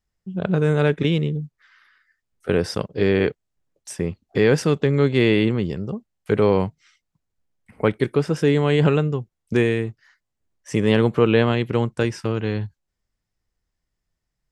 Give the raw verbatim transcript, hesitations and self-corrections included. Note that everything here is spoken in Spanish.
a la, a la clínica. Pero eso, eh, sí, eh, eso tengo que irme yendo, pero cualquier cosa seguimos ahí hablando de si tenía algún problema y preguntáis sobre...